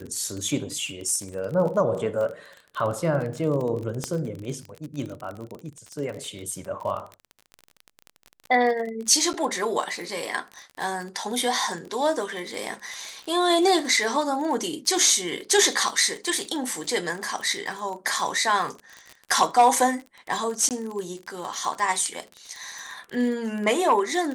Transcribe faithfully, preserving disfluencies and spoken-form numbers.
持续的学习的。那那我觉得好像就人生也没什么意义了吧？如果一直这样学习的话。嗯，其实不止我是这样，嗯，同学很多都是这样，因为那个时候的目的就是就是考试，就是应付这门考试，然后考上考高分，然后进入一个好大学。嗯，没有任